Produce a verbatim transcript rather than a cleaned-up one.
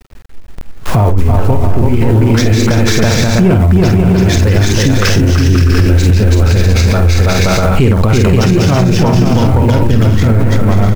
Pauliina loppuviehdytyksestä, pianomusiikista ja syksyydestä sellaisesta hienokasta isyysaamusta on oppinut sellaisena